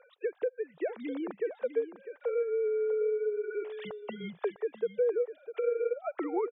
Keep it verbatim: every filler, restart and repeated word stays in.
Ça s'appelle Garmin, ça s'appelle... Euh... Ça s'appelle... Euh...